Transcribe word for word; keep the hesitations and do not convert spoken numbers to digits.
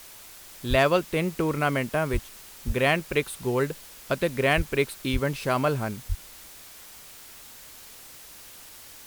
Level ਤਿੰਨ ਟੂਰਨਾਮੈਂਟਾਂ ਵਿੱਚ ਗ੍ਰੈਂਡ ਪ੍ਰਿਕਸ ਗੋਲਡ ਅਤੇ ਗ੍ਰੈਂਡ ਪ੍ਰਿਕਸ ਈਵੈਂਟ ਸ਼ਾਮਲ ਹਨ।